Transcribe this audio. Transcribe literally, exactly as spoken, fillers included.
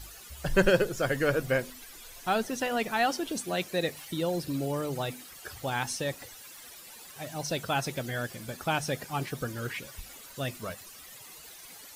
Sorry, go ahead, Ben. I was gonna say, like, I also just like that it feels more like classic. I'll say classic American, but classic entrepreneurship. Like, right.